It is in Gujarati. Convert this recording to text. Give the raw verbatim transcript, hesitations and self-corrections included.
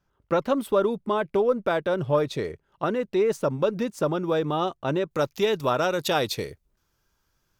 પ્રથમ સ્વરૂપમાં ટોન પેટર્ન હોય છે અને તે સંબંધિત સમન્વયમાં અને પ્રત્યય દ્વારા રચાય છે.